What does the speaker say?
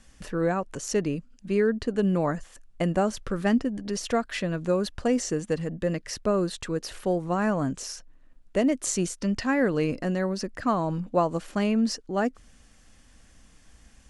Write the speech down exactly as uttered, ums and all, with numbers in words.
throughout the city veered to the north and thus prevented the destruction of those places that had been exposed to its full violence. Then it ceased entirely, and there was a calm, while the flames, like